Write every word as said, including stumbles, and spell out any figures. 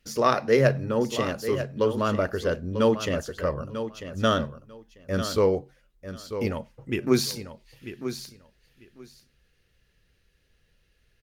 slot, they had no slot, chance. Those, had those no linebackers chance. had no those chance of covering. No chance. None. Covering. No chance. And None. so, and so, you know, it was, you know, it was, you know, it was.